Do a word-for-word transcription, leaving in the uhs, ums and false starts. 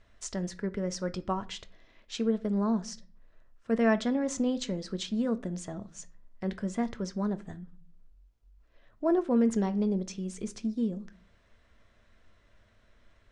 unscrupulous or debauched, she would have been lost, for there are generous natures which yield themselves, and Cosette was one of them. One of woman's magnanimities is to yield.